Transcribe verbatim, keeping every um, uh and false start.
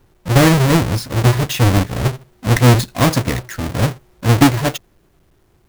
Variant names of the Hachiya River include Arteget River and Big Hachiya.